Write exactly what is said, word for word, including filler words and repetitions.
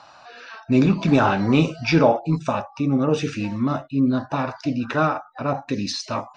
Negli ultimi anni girò infatti numerosi film in parti di caratterista.